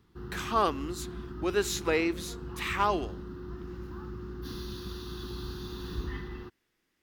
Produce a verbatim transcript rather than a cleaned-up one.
comes with a slave's towel.